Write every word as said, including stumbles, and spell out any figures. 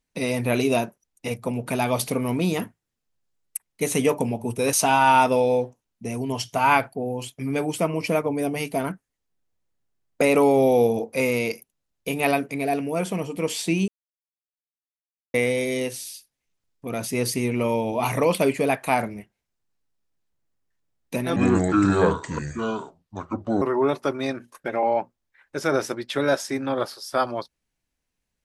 eh, en realidad, eh, como que la gastronomía, qué sé yo, como que ustedes asado, de unos tacos. A mí me gusta mucho la comida mexicana, pero eh, en el, al- en el almuerzo nosotros sí es, por así decirlo, arroz, habichuela, carne. Ah, Tenemos, bueno, que aquí, acá, acá por regular también, pero esas las habichuelas sí no las usamos.